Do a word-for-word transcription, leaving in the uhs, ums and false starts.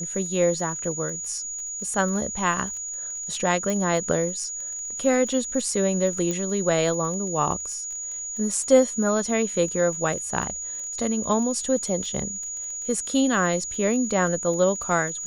for years afterwards. The sunlit path, the straggling idlers, the carriages pursuing their leisurely way along the walks, and the stiff military figure of Whiteside, standing almost to attention, his keen eyes peering down at the little cars